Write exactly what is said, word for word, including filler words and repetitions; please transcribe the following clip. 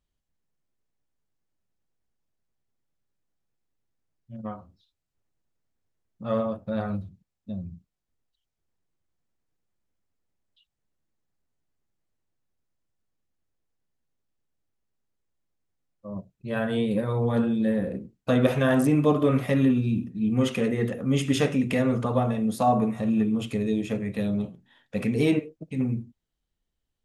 اه اه فعلا. يعني اه يعني هو ال... طيب احنا عايزين برضو نحل ال- المشكلة دي مش بشكل كامل طبعا، لأنه صعب نحل المشكلة دي بشكل كامل. لكن ايه ممكن